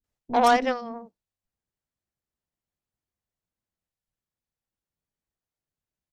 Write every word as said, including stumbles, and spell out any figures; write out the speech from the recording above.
और अ,